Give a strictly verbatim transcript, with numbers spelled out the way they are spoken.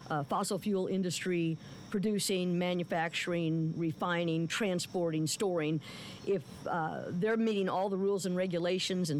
uh, fossil fuel industry, producing, manufacturing, refining, transporting, storing, if uh, they're meeting all the rules and regulations and